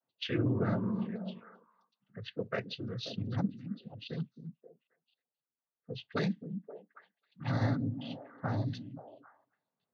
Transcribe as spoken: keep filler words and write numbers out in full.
to, let's go back to this. Let's play. And, and,